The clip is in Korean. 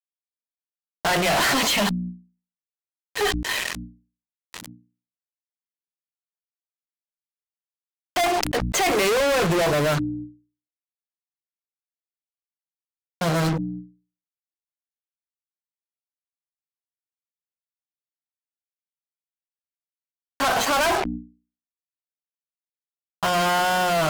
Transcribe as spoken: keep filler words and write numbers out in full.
아니야, 아니야. 책, 책 내용을 물어봐봐. 어. 사, 사람? 아,